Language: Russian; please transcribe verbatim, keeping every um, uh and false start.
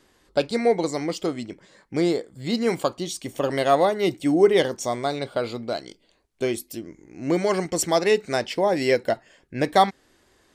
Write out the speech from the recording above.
Таким образом, мы что видим? Мы видим фактически формирование теории рациональных ожиданий. То есть мы можем посмотреть на человека, на компанию,